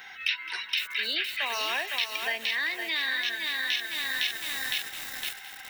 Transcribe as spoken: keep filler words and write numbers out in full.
B for banana.